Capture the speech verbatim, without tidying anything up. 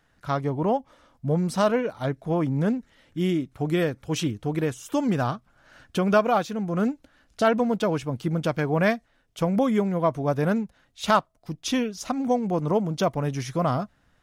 가격으로 몸살을 앓고 있는 이 독일의 도시, 독일의 수도입니다. 정답을 아시는 분은 짧은 문자 오십 원, 긴 문자 백 원에 정보 이용료가 부과되는 샵 구칠삼공 번으로 문자 보내주시거나